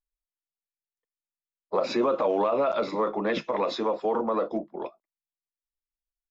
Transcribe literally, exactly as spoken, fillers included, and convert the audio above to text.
La seva teulada es reconeix per la seva forma de cúpula.